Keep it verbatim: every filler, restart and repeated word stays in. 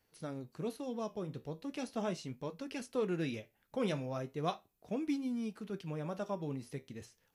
つなぐクロスオーバーポイントポッドキャスト配信ポッドキャストルルイへ。今夜もお相手はコンビニに行くときも山高帽にステッキです。